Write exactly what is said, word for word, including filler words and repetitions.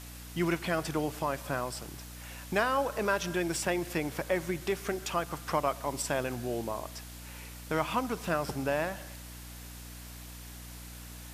you would have counted all five thousand. Now imagine doing the same thing for every different type of product on sale in Walmart. There are one hundred thousand there,